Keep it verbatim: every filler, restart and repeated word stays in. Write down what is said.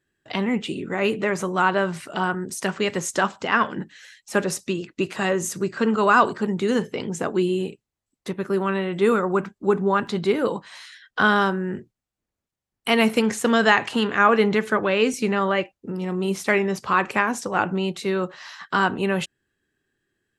energy, right? There's a lot of um, stuff we had to stuff down, so to speak, because we couldn't go out. We couldn't do the things that we typically wanted to do or would, would want to do. Um, and I think some of that came out in different ways, you know, like, you know, me starting this podcast allowed me to, um, you know,